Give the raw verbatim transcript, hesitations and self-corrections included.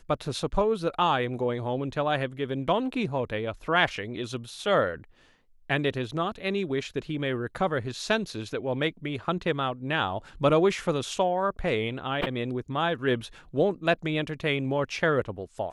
But to suppose that I am going home until I have given Don Quixote a thrashing is absurd, and it is not any wish that he may recover his senses that will make me hunt him out now, but a wish for the sore pain I am in with my ribs won't let me entertain more charitable thoughts.